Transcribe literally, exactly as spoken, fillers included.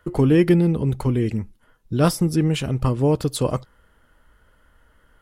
Kolleginnen und Kollegen, lassen Sie mich ein paar Worte zur Ak